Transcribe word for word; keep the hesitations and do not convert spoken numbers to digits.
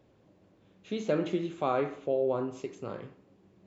three seven three five four one six nine